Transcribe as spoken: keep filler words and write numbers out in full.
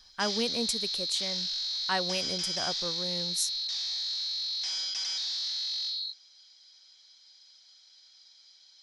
I went into the kitchen. I went into the upper rooms.